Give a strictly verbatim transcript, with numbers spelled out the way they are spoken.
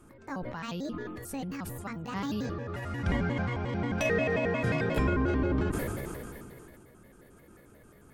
ต่อไปเสร็จหับฟังได้